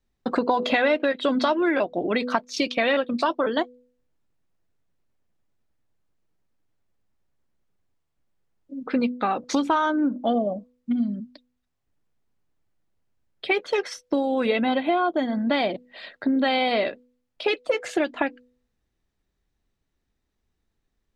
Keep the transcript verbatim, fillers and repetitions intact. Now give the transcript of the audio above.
그거 계획을 좀 짜보려고. 우리 같이 계획을 좀 짜볼래? 그니까, 부산, 어, 음, 케이티엑스도 예매를 해야 되는데, 근데 케이티엑스를 탈,